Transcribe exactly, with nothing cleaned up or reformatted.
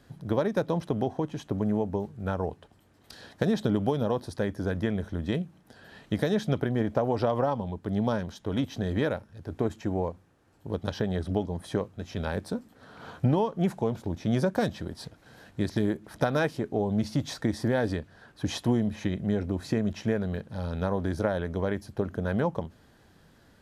говорит о том, что Бог хочет, чтобы у него был народ. Конечно, любой народ состоит из отдельных людей. И, конечно, на примере того же Авраама мы понимаем, что личная вера — это то, с чего в отношениях с Богом все начинается, но ни в коем случае не заканчивается. Если в Танахе о мистической связи, существующей между всеми членами народа Израиля, говорится только намеком,